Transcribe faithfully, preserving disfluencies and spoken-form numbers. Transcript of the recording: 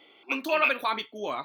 มึงโทษเราเป็นความผิดกูเหรอ